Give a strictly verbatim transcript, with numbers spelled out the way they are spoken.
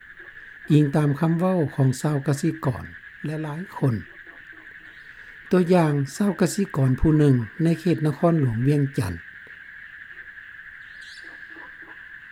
อิงตามคำเว้าของชาวกสิกรและหลายคนตัวอย่างชาวกสิกรผู้หนึ่งในเขตนครหลวงเวียงจันทน์